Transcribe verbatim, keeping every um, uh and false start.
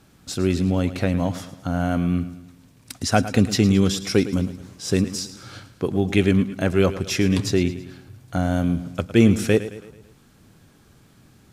That's the reason why he came off. Um, he's had continuous treatment since, but we'll give him every opportunity um, of being fit.